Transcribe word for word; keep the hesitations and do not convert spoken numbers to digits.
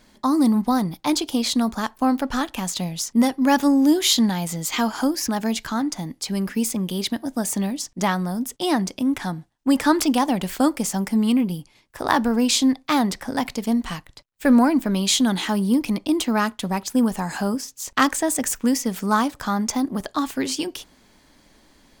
all-in-one educational platform for podcasters that revolutionizes how hosts leverage content to increase engagement with listeners, downloads, and income. We come together to focus on community, collaboration, and collective impact. For more information on how you can interact directly with our hosts, access exclusive live content with offers you can